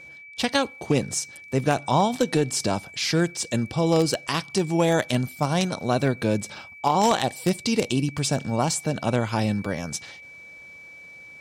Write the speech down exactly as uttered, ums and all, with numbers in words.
Check out Quince. They've got all the good stuff, shirts and polos, activewear, and fine leather goods, all at fifty to eighty percent less than other high-end brands.